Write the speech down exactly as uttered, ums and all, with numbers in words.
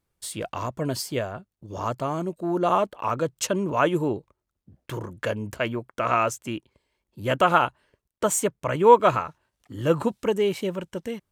अस्य आपणस्य वातानुकूलात् आगच्छन् वायुः दुर्गन्धयुक्तः अस्ति, यतः तस्य प्रयोगः लघुप्रदेशे वर्तते।